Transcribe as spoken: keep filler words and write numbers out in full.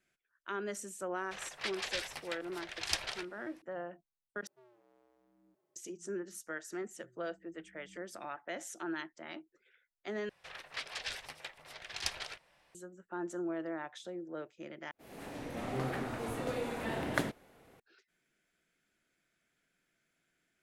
Um, this is the last Form six for the month of September. The first receipts and the disbursements that flow through the treasurer's office on that day. And then of the funds and where they're actually located at.